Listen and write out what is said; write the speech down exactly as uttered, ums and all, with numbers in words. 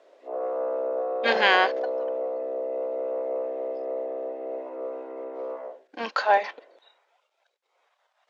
Uhum. Ok.